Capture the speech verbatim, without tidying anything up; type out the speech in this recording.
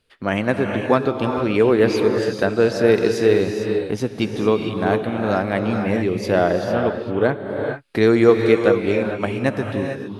Imagínate tú cuánto tiempo llevo ya solicitando ese, ese, ese título y nada que me lo dan año y medio. O sea, es una locura. Creo yo que también, imagínate tú.